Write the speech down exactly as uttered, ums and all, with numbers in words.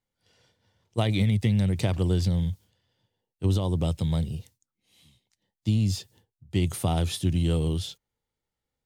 Like anything under capitalism, it was all about the money. These big five studios